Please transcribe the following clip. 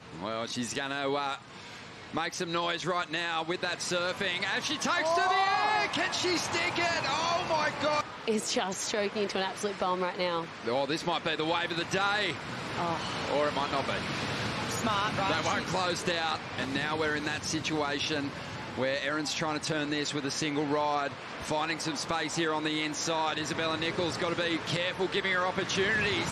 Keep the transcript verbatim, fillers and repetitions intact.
Well, she's going to uh, make some noise right now with that surfing. As she takes oh. to the air, can she stick it? Oh, my God. It's just stroking into an absolute bomb right now. Oh, this might be the wave of the day. Oh. Or it might not be. Smart, right? That one closed out, and now we're in that situation where Erin's trying to turn this with a single ride, finding some space here on the inside. Isabella Nichols got to be careful, giving her opportunities.